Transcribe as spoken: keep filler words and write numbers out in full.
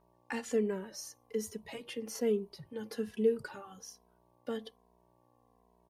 Athernase is the patron saint not of Lucas, but